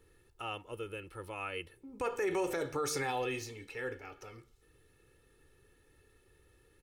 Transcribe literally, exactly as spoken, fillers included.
um, other than provide. But they both had personalities and you cared about them.